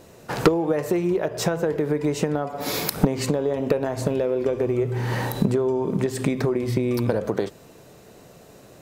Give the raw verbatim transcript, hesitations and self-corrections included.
तो वैसे ही अच्छा सर्टिफिकेशन आप नेशनल या इंटरनेशनल लेवल का करिए जो जिसकी थोड़ी सी रेपुटेशन